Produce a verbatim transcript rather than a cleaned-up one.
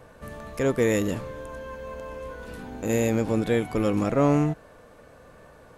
Creo que ella. Eh, me pondré el color marrón.